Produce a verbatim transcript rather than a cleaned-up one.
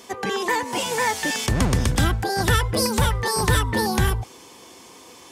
Happy, happy, happy.